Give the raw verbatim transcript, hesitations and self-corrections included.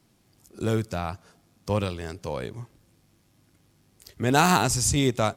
löytää todellinen toivo. Me nähdään se siitä